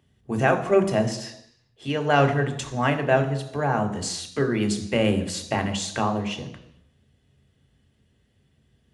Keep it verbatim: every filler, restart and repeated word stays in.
Without protest, he allowed her to twine about his brow the spurious bay of Spanish scholarship.